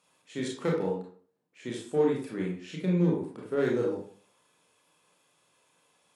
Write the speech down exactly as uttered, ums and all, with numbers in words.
She's crippled. She's forty-three. She can move, but very little.